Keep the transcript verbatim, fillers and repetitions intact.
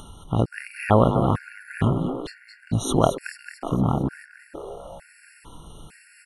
Uh, however, um, I sweat for my